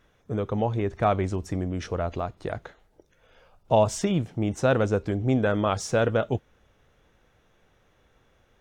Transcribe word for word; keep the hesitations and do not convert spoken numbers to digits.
Önök a Ma Hét Kávézó című műsorát látják. A szív, mint szervezetünk minden más szerve